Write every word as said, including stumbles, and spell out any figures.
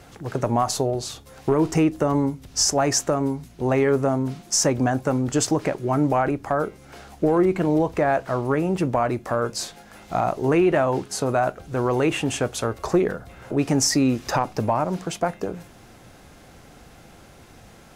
Look at the muscles, rotate them, slice them, layer them, segment them. Just look at one body part, or you can look at a range of body parts uh, laid out so that the relationships are clear. We can see top to bottom perspective,